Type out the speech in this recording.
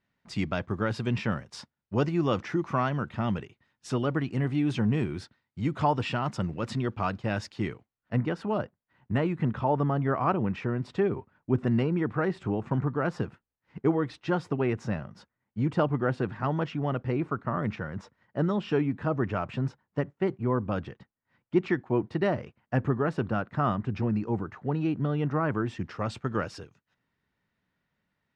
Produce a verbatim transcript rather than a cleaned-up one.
To you by Progressive Insurance. Whether you love true crime or comedy, celebrity interviews or news, you call the shots on what's in your podcast queue. And guess what? Now you can call them on your auto insurance too with the Name Your Price tool from Progressive. It works just the way it sounds. You tell Progressive how much you want to pay for car insurance, and they'll show you coverage options that fit your budget. Get your quote today at Progressive dot com to join the over twenty-eight million drivers who trust Progressive.